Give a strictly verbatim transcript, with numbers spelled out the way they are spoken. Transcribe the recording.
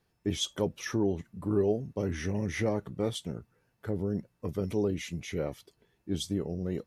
A sculptural grille by Jean-Jacques Besner covering a ventilation shaft is the only